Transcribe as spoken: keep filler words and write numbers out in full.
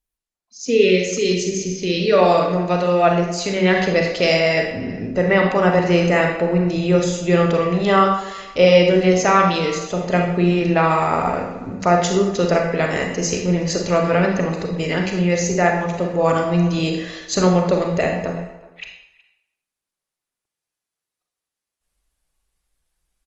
Sì, sì, sì, sì, sì, io non vado a lezione neanche perché mh, per me è un po' una perdita di tempo, quindi io studio in autonomia e do gli esami, e sto tranquilla, faccio tutto tranquillamente, sì, quindi mi sto trovando veramente molto bene, anche l'università è molto buona, quindi sono molto contenta.